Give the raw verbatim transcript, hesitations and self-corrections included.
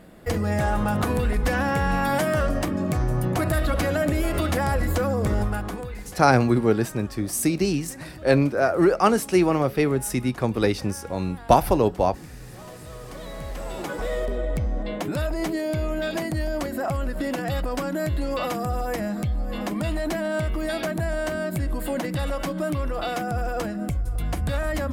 Anyway, I'ma cool it down. It's time we were listening to C Ds, and uh, re- honestly, one of my favorite C D compilations on Buffalo Bop. Loving you, loving you is the only thing I ever wanna do. Oh yeah.